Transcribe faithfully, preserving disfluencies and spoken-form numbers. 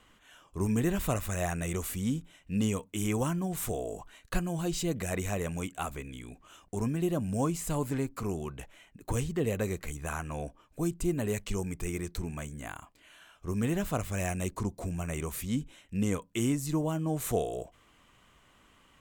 Rumĩrĩra barabara ya Nairobi nĩyo A one oh four kana ũhaice ngari harĩa Moi Avenue. Urumĩrĩre Moi South Lake Road kwa ihinda rĩa ndagĩka ithano kwa itĩna rĩa kilomita igĩrĩ turuma inya. Rumĩrĩra barabara ya Naikuru kuma Nairobi nĩyo A zero one oh four.